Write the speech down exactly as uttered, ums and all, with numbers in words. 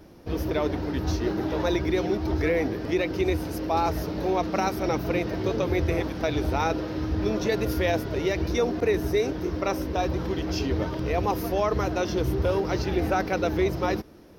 Industrial de Curitiba. Então é uma alegria muito grande vir aqui nesse espaço com a praça na frente totalmente revitalizada num dia de festa. E aqui é um presente para a cidade de Curitiba. É uma forma da gestão agilizar cada vez mais.